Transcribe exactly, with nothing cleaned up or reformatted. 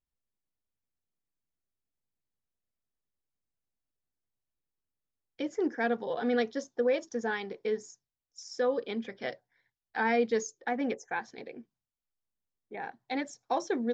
It's incredible. I mean, like just the way it's designed is so intricate. I just I think it's fascinating. Yeah. And it's also really